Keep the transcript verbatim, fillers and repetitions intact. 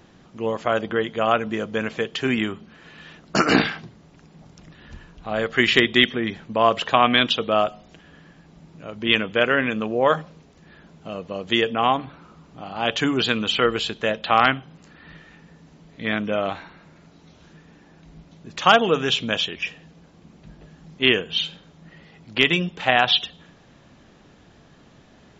glorify the great God and be a benefit to you. I appreciate deeply Bob's comments about uh, being a veteran in the war of uh, Vietnam. Uh, I too was in the service at that time. And uh, the title of this message is Getting Past